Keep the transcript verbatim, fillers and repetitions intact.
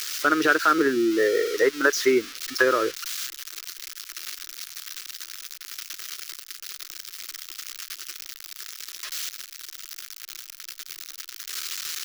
فانا مش عارف اعمل العيد ميلاد فين، انت ايه رايك؟